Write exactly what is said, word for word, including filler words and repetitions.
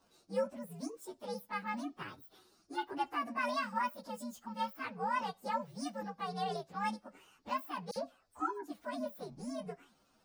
e outros vinte e três parlamentares. E é com o deputado Baleia Rossi que a gente conversa agora, aqui ao vivo no painel eletrônico, para saber como que foi recebido